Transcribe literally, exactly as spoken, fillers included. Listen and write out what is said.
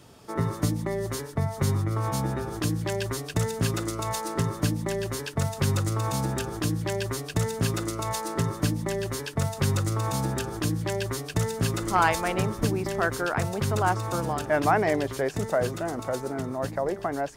Hi, my name is Louise Parker. I'm with the Last Furlong. And my name is Jason President. I'm president of North Cal Equine Rescue.